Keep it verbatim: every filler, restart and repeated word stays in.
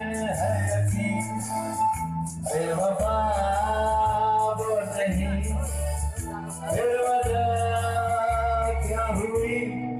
बेवफा वो नहीं, फिर वजह क्या हुई।